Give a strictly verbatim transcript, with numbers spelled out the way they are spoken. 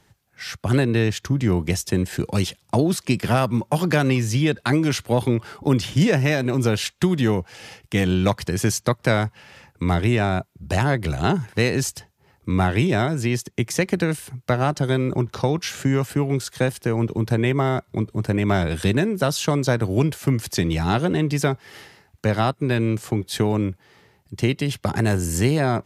spannende Studiogästin für euch ausgegraben, organisiert, angesprochen und hierher in unser Studio gelockt. Es ist Doktor Maria Bergler. Wer ist Maria? Sie ist Executive-Beraterin und Coach für Führungskräfte und Unternehmer und Unternehmerinnen. Das schon seit rund fünfzehn Jahren in dieser beratenden Funktion tätig, bei einer sehr